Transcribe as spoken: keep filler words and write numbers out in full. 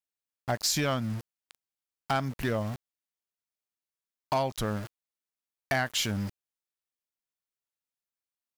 acción, amplio, alter, action.